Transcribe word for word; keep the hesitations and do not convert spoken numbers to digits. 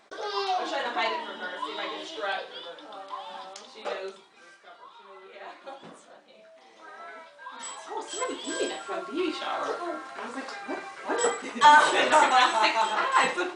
I'm trying to hide it from her, see if I can distract her. But she knows this couple. She knows, yeah. That's funny. Oh, somebody gave me that for a baby shower. I was like, what? What is this? I was like, God.